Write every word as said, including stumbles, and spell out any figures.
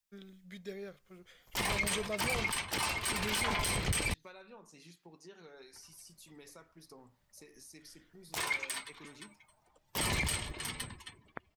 le but derrière. Je veux vendre de la viande. C'est pas la viande, c'est juste pour dire euh, si, si tu mets ça plus dans... C'est plus euh, écologique.